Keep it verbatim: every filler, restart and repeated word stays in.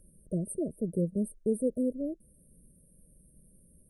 That's not forgiveness, is it, Edward?